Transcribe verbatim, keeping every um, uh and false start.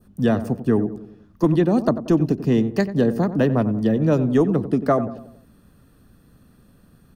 và phục vụ. Cùng với đó tập trung thực hiện các giải pháp đẩy mạnh giải ngân vốn đầu tư công,